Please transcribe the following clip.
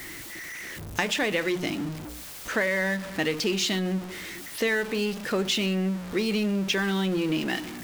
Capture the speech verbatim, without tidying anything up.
I tried everything: prayer, meditation, therapy, coaching, reading, journaling, you name it.